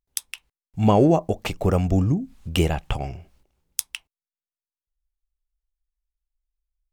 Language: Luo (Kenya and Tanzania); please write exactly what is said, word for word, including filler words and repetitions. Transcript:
Maua okiko rambulu gi ratong'.